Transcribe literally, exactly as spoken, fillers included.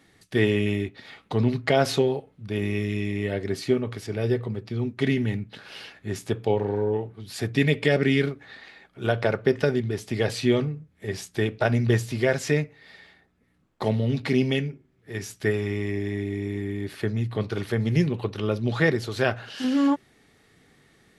este, con un caso de agresión o que se le haya cometido un crimen, este, por, se tiene que abrir la carpeta de investigación, este, para investigarse como un crimen, este, femi- contra el feminismo, contra las mujeres. O sea, Ujú.